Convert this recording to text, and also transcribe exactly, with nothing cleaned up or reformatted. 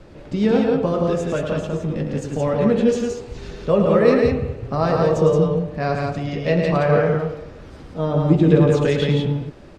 Dear, about this by just looking at these four images. Don't worry, I also have the entire um, video demonstration